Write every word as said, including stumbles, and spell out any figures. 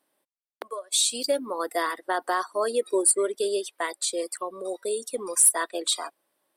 با شیر مادر و بهای بزرگ یک بچه تا موقعی که مستقل شود.